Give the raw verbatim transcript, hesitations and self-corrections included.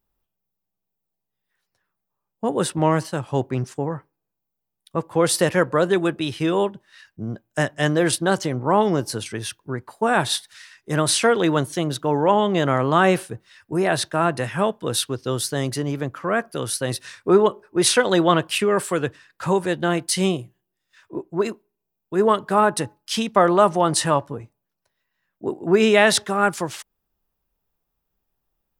What was Martha hoping for? Of course, that her brother would be healed, and there's nothing wrong with this request. You know, certainly when things go wrong in our life, we ask God to help us with those things and even correct those things. We we certainly want a cure for the covid nineteen. We, we want God to keep our loved ones healthy. We ask God for